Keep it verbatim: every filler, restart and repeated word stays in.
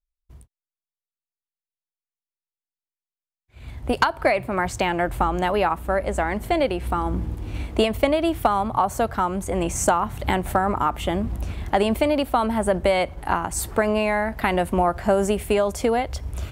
The upgrade from our standard foam that we offer is our Infinity Foam. The Infinity Foam also comes in the soft and firm option. Uh, the Infinity Foam has a bit uh, springier, kind of more cozy feel to it.